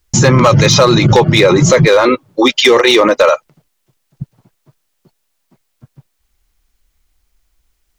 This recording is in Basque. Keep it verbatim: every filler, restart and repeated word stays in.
zenbat esaldi kopia ditzakedan wiki orri honetara.